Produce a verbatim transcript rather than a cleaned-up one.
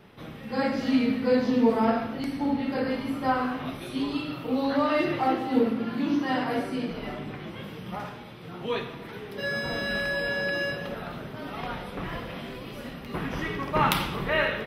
Гаджиев Гаджи Мурат, Республика Дагестан. Синий Лулоев Артур, Южная Осетия. Бой!